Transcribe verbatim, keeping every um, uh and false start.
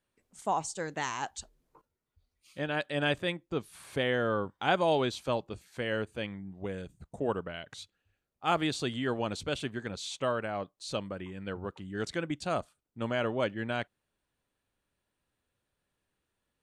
foster that. And I and I think the fair, I've always felt the fair thing with quarterbacks. Obviously, year one, especially if you're going to start out somebody in their rookie year, it's going to be tough no matter what. You're not